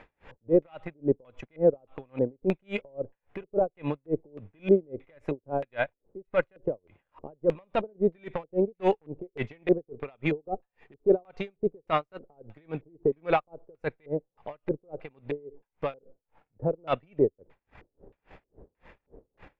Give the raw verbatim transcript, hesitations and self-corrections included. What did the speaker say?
देर रात ही दिल्ली पहुंच चुके हैं। रात को उन्होंने मीटिंग की और त्रिपुरा के मुद्दे को दिल्ली में कैसे उठाया जाए इस पर चर्चा हुई। आज जब ममता बनर्जी दिल्ली पहुंचेंगी तो उनके एजेंडे में त्रिपुरा भी होगा। इसके अलावा टीएमसी के सांसद आज गृह मंत्री से भी मुलाकात कर सकते हैं और त्रिपुरा के मुद्दे पर धरना भी दे सकते हैं।